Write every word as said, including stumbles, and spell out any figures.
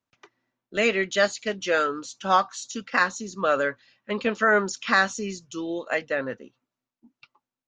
Later, Jessica Jones talks to Cassie's mother and confirms Cassie's dual identity.